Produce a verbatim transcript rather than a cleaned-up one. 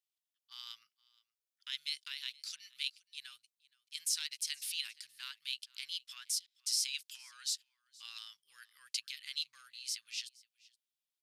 Um, I, mi- I I couldn't make, you know, inside of ten feet. I could not make any putts to save pars, um, or or to get any birdies. It was just